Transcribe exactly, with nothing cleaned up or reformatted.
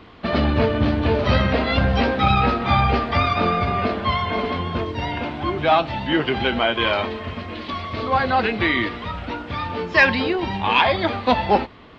You dance beautifully, my dear. Why not, indeed? So do you. I?